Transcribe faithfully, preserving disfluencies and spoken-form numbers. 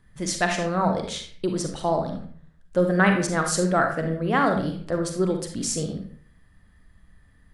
With his special knowledge, it was appalling, though the night was now so dark that in reality there was little to be seen.